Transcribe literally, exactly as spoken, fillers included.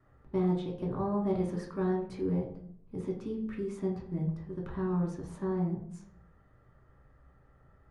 Magic and all that is ascribed to it is a deep presentiment of the powers of science.